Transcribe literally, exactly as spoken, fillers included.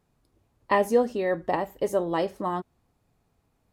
As you'll hear, Beth is a lifelong